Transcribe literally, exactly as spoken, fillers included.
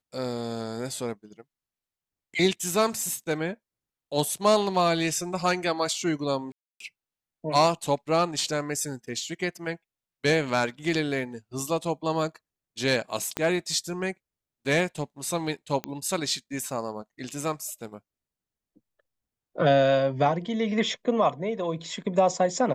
Ee, ne sorabilirim? İltizam sistemi Osmanlı maliyesinde hangi amaçla uygulanmış? Hı. A. Toprağın işlenmesini teşvik etmek. B. Vergi gelirlerini hızla toplamak. C. Asker yetiştirmek. D. Toplumsal, toplumsal eşitliği sağlamak. İltizam sistemi. Ee, vergiyle ilgili şıkkın var. Neydi o iki şıkkı bir daha saysana.